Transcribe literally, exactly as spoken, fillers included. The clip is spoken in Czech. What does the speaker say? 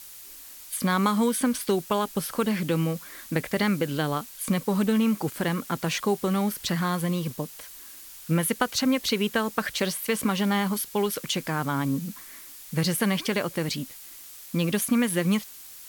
S námahou jsem stoupala po schodech domu, ve kterém bydlela, s nepohodlným kufrem a taškou plnou z přeházených bot. V mezipatře mě přivítal pach čerstvě smaženého spolu s očekáváním. Dveře se nechtěly otevřít. Někdo s nimi zevnitř